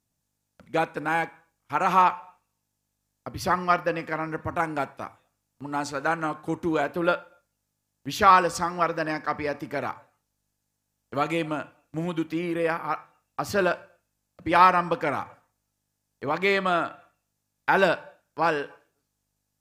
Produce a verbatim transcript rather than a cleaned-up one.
ගාතනායක හරහා අපි සංවර්ධනය කරන්න පටන් ගත්තා. උන්වහන්සේලා දන්නවා කොටුව ඇතුළ විශාල සංවර්ධනයක් අපි ඇති කරා. ඒ වගේම මුහුදු තීරය අසල අපි ආරම්භ කරා. ඒ වගේම ඇලවල්